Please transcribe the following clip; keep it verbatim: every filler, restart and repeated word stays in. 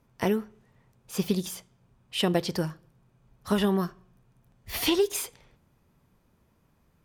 Allô? C'est Félix. Je suis en bas de chez toi. Rejoins-moi. Félix?